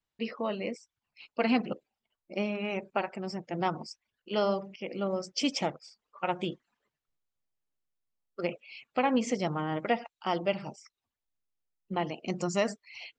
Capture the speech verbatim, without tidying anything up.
frijoles, por ejemplo, eh, para que nos entendamos, lo que, los chícharos, para ti, ok, para mí se llaman alberja- alberjas, ¿vale? Entonces,